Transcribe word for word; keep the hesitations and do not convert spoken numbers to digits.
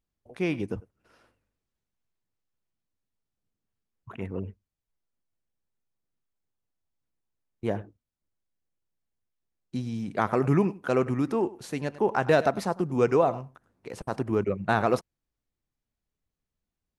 Oke gitu. Oke, boleh. Ya. I, ah kalau dulu kalau dulu tuh seingatku ada tapi satu dua doang. Kayak satu dua doang. Nah, kalau